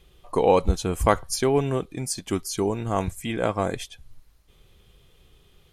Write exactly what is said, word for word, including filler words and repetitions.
Abgeordnete, Fraktionen und Institutionen haben viel erreicht.